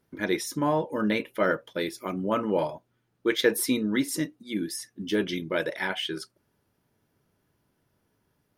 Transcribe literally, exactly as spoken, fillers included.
had a small ornate fireplace on one wall, which had seen recent use judging by the ashes.